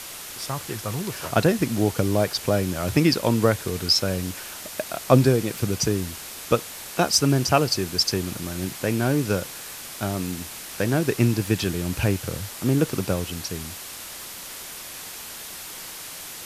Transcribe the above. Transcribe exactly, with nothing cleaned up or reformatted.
Southgate's done all of that. I don't think Walker likes playing there. I think he's on record as saying, I'm doing it for the team. But that's the mentality of this team at the moment. They know that um, they know that individually on paper, I mean, look at the Belgian team.